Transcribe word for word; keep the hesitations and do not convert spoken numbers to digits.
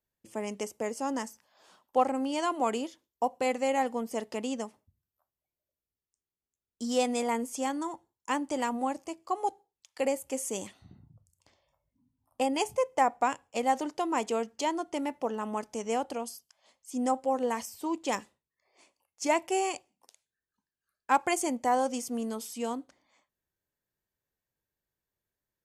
diferentes personas, por miedo a morir o perder algún ser querido. Y en el anciano ante la muerte, ¿cómo crees que sea? En esta etapa, el adulto mayor ya no teme por la muerte de otros, sino por la suya, ya que ha presentado disminución